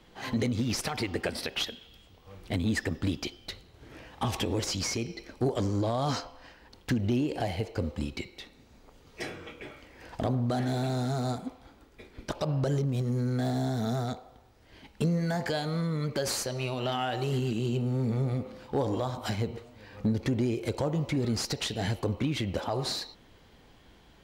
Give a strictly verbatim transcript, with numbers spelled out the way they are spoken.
And then he started the construction and he's completed. Afterwards he said, "Oh Allah, today I have completed. Rabbana taqabbal minna innaka antas samiul alim." Oh Allah, I have today, according to your instruction, I have completed the house.